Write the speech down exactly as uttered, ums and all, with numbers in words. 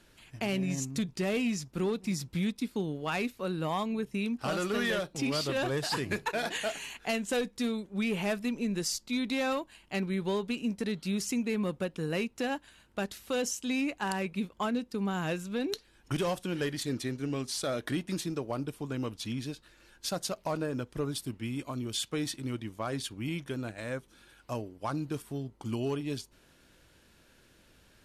And his, today he's brought his beautiful wife along with him. Hallelujah. What a blessing. And so to, we have them in the studio, and we will be introducing them a bit later. But firstly, I give honor to my husband. Good afternoon, ladies and gentlemen. Uh, greetings in the wonderful name of Jesus. Such an honor and a privilege to be on your space, in your device. We're going to have a wonderful, glorious